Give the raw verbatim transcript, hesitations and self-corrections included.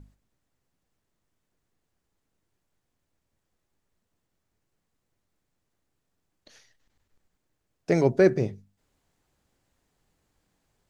Tengo Pepe.